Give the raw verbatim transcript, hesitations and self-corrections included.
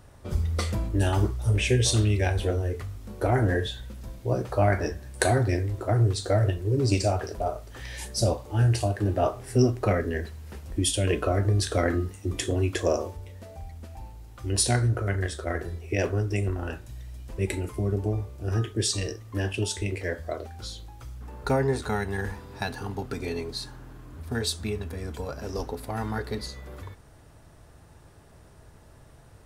Now, I'm sure some of you guys were like, gardeners? What garden? Garden? Gardener's garden? What is he talking about? So, I'm talking about Philip Gardner, who started Gardner's Garden in twenty twelve. When starting Gardner's Garden, he had one thing in mind: making affordable, one hundred percent natural skincare products. Gardner's Garden had humble beginnings, first being available at local farm markets,